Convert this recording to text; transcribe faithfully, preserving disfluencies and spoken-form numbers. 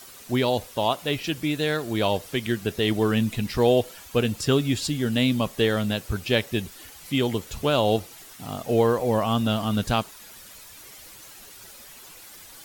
We all thought they should be there. We all figured that they were in control. But until you see your name up there on that projected field of twelve uh, or or on the on the top